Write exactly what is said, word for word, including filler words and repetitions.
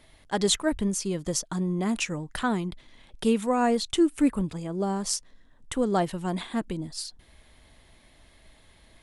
A discrepancy of this unnatural kind gave rise, too frequently, alas, to a life of unhappiness.